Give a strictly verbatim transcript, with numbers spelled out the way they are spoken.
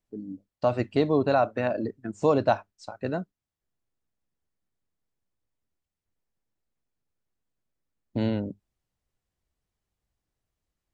تحطها في الكيبل وتلعب بيها ل- من فوق لتحت، صح كده؟ امم